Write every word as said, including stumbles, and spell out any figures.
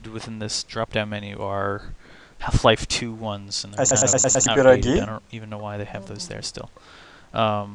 within this drop-down menu are Half-Life two ones, and I, I, I, I, I don't even know why they have those there still. Um,